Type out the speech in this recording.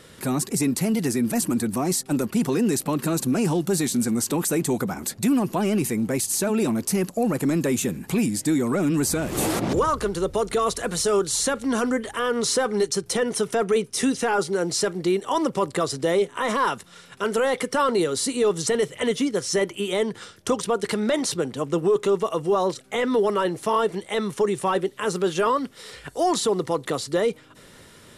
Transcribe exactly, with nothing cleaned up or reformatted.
Podcast is intended as investment advice, and the people in this podcast may hold positions in the stocks they talk about. Do not buy anything based solely on a tip or recommendation. Please do your own research. Welcome to the podcast, episode seven hundred seven. It's the tenth of February two thousand seventeen. On the podcast today, I have Andrea Cattaneo, C E O of Zenith Energy, that's Z E N, talks about the commencement of the workover of wells M one ninety-five and M forty-five in Azerbaijan. Also on the podcast today,